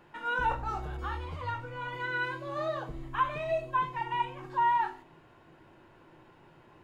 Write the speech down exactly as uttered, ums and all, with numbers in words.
Ano sila pinala mo? Alis! Magkalain ako!